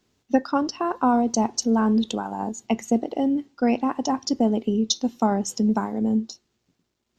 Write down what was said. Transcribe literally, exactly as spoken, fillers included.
The Kondha are adept land dwellers, exhibiting greater adaptability to the forest environment.